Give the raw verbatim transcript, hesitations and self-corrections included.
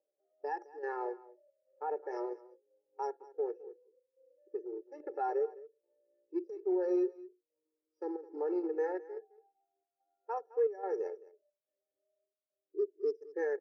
That's now out of balance, out of proportion. Because when you think about it, you take away someone's money in America, how free are they? It, it's apparent